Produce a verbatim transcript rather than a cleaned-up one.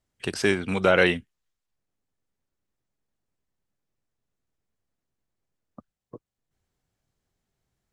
O que que vocês mudaram aí?